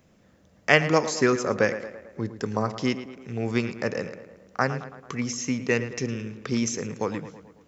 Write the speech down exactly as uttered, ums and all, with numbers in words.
En bloc sales are back, with the market moving at an unprecedented pace and volume.